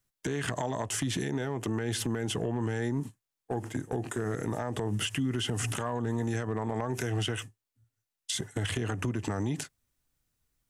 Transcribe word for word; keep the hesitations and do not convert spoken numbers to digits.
tegen alle adviezen in. Hè, want de meeste mensen om hem heen, ook, die, ook uh, een aantal bestuurders en vertrouwelingen, die hebben dan al lang tegen me gezegd, Gerard, doe dit nou niet.